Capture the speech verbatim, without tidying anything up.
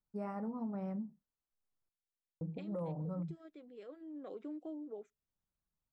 Da đúng không em? Cũng em em đồn thôi. cũng chưa tìm hiểu nội dung của bộ